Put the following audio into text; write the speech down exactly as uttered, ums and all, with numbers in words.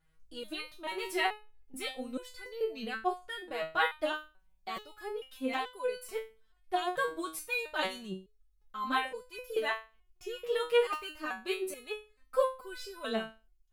Event manager যে অনুষ্ঠানের নিরাপত্তার ব্যাপারটা এতখানি খেয়াল করেছে তা তো বুঝতেই পারিনি। আমার অতিথিরা ঠিক লোকের হাতে থাকবেন জেনে খুব খুশি হলাম।